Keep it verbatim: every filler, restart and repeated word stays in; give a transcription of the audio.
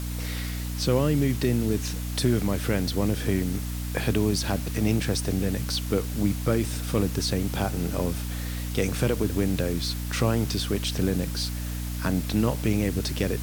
So I moved in with two of my friends, one of whom had always had an interest in Linux, but we both followed the same pattern of getting fed up with Windows, trying to switch to Linux, and not being able to get it